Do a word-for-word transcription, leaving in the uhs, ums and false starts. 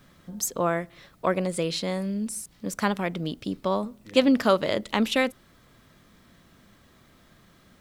or organizations. It was kind of hard to meet people, yeah. Given COVID. I'm sure it's